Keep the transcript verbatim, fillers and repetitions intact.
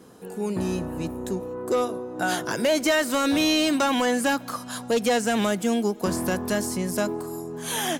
kuni vituko. ah. Amejazwa mimba mwenzako, wejaza majungu kwa statasi zako.